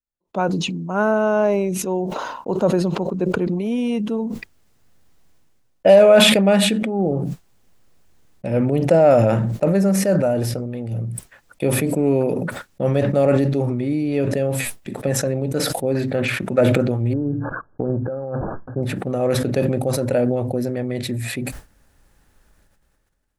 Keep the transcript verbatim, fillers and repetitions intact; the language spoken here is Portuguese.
Ocupado demais, ou, ou talvez um pouco deprimido. É, eu acho que é mais tipo, é muita, talvez ansiedade, se eu não me engano. Porque eu fico, normalmente na hora de dormir, eu tenho, fico pensando em muitas coisas, tenho dificuldade para dormir, ou então, assim, tipo, na hora que eu tenho que me concentrar em alguma coisa, minha mente fica